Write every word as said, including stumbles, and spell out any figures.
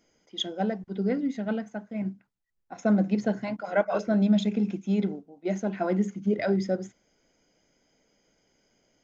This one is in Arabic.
يشغل لك بوتاجاز ويشغل لك سخان، احسن ما تجيب سخان كهرباء اصلا ليه مشاكل كتير وبيحصل حوادث كتير قوي بسبب